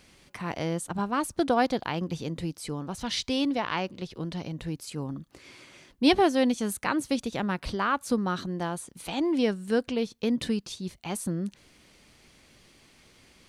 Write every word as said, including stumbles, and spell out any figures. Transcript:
ist. Aber was bedeutet eigentlich Intuition? Was verstehen wir eigentlich unter Intuition? Mir persönlich ist es ganz wichtig, einmal klar zu machen, dass wenn wir wirklich intuitiv essen,